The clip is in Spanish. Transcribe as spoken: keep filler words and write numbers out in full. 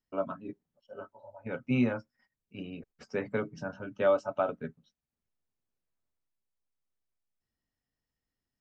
las, más, hacer las cosas más divertidas, y ustedes creo que se han salteado esa parte, pues.